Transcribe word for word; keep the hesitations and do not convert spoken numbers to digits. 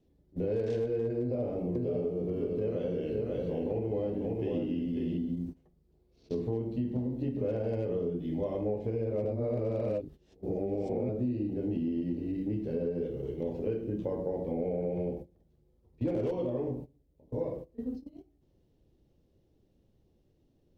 Les âmes terrestres sont loin de mon pays. Ce petit petit frère, dis-moi mon cher Alain, on a dit de militaire, n'en ferait plus trois cantons. Puis il y en a d'autres, hein? Encore.